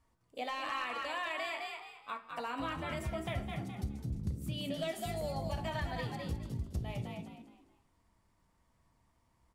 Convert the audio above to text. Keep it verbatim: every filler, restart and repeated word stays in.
ఇలా ఆడితే ఆడే అక్కలా మాట్లాడేసుకుంటాడు. సీన్ గడు సూపర్ కదా మరి.